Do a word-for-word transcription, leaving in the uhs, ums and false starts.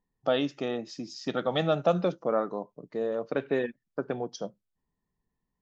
país que si, si recomiendan tanto es por algo, porque ofrece, ofrece mucho.